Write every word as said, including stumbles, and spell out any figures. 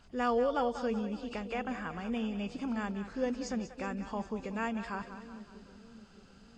แล้วเราเคยมีวิธีการแก้ปัญหาไหมในในที่ทำงานมีเพื่อนที่สนิทกันพอคุยกันได้ไหมคะ